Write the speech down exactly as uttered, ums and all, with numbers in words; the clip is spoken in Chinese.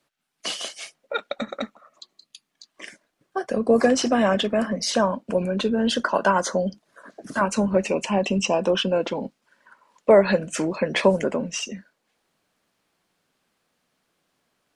那德国跟西班牙这边很像，我们这边是烤大葱，大葱和韭菜听起来都是那种味儿很足很冲的东西。